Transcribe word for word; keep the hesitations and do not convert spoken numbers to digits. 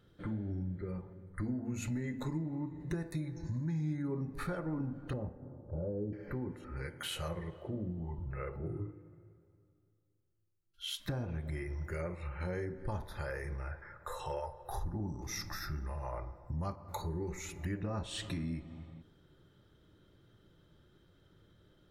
Tunda, dus me crud deti mion perunta, autut exarcunevul. Stergingar hei patheime, ka krunusksynaan, makros didaski.